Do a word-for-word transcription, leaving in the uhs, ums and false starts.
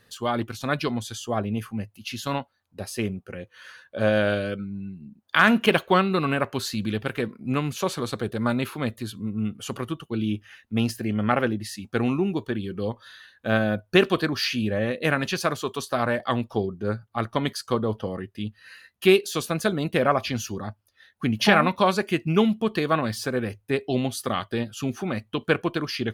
i personaggi omosessuali nei fumetti ci sono da sempre, eh, anche da quando non era possibile, perché non so se lo sapete, ma nei fumetti, soprattutto quelli mainstream, Marvel e D C, per un lungo periodo, eh, per poter uscire era necessario sottostare a un code, al Comics Code Authority, che sostanzialmente era la censura. Quindi c'erano cose che non potevano essere dette o mostrate su un fumetto per poter uscire